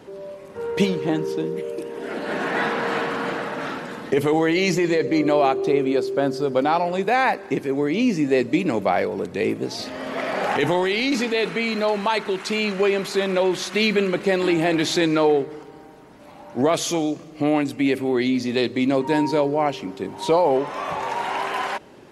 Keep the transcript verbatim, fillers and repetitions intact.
P. Henson. If it were easy, there'd be no Octavia Spencer. But not only that, if it were easy, there'd be no Viola Davis. If it were easy, there'd be no Michael T. Williamson, no Stephen McKinley Henderson, no Russell Hornsby. If it were easy, there'd be no Denzel Washington. So